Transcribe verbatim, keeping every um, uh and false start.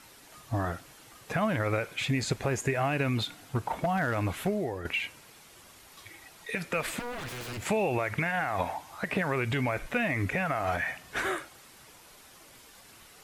Alright. Telling her that she needs to place the items required on the forge. If the forge isn't full like now, I can't really do my thing, can I?